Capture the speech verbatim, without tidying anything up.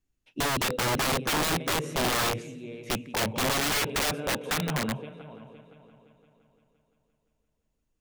independientemente si, es, si contiene letras obscenas o no.